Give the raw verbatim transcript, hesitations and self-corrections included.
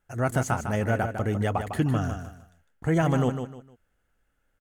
รัฐศาสตร์ในระดับปริญญาบัตรขึ้นมาพระยามนพ